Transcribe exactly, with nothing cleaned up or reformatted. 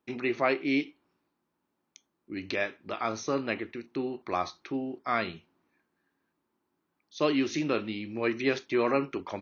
simplify it, we get the answer negative two plus two i. So using the Limoevir's theorem to